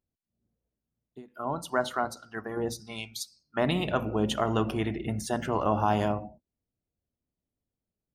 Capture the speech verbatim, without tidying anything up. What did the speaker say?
It owns restaurants under various names, many of which are located in Central Ohio.